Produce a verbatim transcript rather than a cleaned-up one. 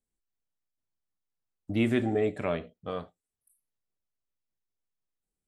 ديفيد ماي كراي اه.